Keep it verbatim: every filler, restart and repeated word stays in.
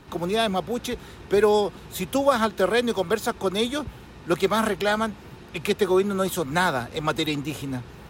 comunidades mapuches, pero si tú vas al terreno y conversas con ellos, lo que más reclaman es que este gobierno no hizo nada en materia indígena.